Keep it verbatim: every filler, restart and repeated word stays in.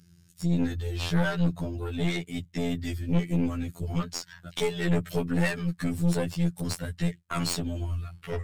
Si des jeunes Congolais était devenu une monnaie courante, quel est le problème que vous aviez constaté en ce moment-là?